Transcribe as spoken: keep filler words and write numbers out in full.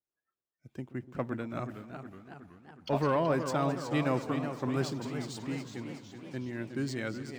I think we've covered enough. Overall, it sounds, you know, from, from listening to you speak and, and your enthusiasm,